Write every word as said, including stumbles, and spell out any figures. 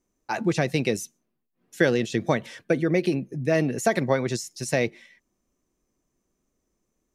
which I think is a fairly interesting point. But you're making then a second point, which is to say,